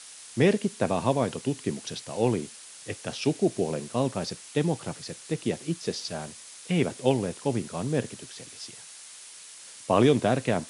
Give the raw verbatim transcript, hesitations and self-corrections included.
Merkittävä havainto tutkimuksesta oli, että sukupuolen kaltaiset demografiset tekijät itsessään eivät olleet kovinkaan merkityksellisiä. Paljon tärkeämpää